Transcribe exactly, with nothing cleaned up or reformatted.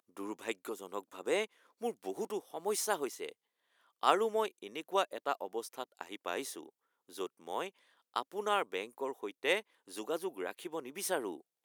দুৰ্ভাগ্যজনকভাৱে মোৰ বহুতো সমস্যা হৈছে আৰু মই এনেকুৱা এটা অৱস্থাত আহি পাইছো য'ত মই আপোনাৰ বেংকৰ সৈতে যোগাযোগ ৰাখিব নিবিচাৰোঁ।